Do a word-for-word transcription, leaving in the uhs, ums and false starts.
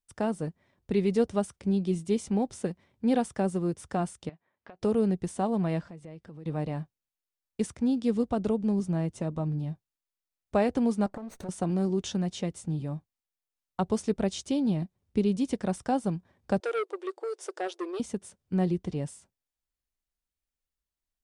рассказы приведет вас к книге «Здесь мопсы не рассказывают сказки», которую написала моя хозяйка Вареваря. Из книги вы подробно узнаете обо мне. Поэтому знакомство со мной лучше начать с нее. А после прочтения перейдите к рассказам, которые публикуются каждый месяц на Литрес.